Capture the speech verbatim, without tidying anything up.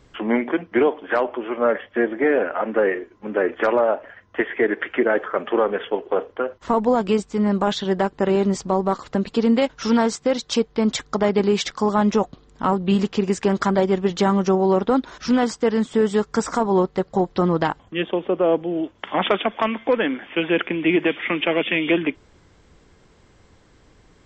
мүмкүн, бирок жалпы журналисттерге андай мындай жала тескери пикир айткан туура эмес болуп калат да. Фабула гезитинин баш редактору Эрнис Балбаковдун пикиринде, журналисттер четтен чыккыдай деле иш кылган жок. Ал бийлик киргизген кандайдыр бир жаңы жоболордон журналисттердин сөзү кыска болот деп кооптонууда. Эмне болсо да бул аша чапкандык го дейм. Сөз эркиндиги деп ушунчага чейин келдик.